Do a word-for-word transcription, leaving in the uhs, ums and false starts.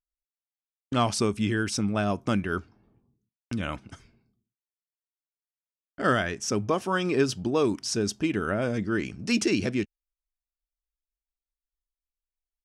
Also, if you hear some loud thunder, you know. All right, so buffering is bloat, says Peter. I agree. D T, have you